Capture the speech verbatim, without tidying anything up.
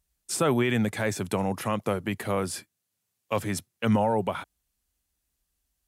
It's so weird in the case of Donald Trump, though, because of his immoral behaviour.